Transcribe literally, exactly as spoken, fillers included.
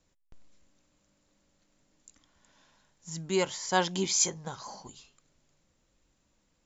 сбер сожги все нахуй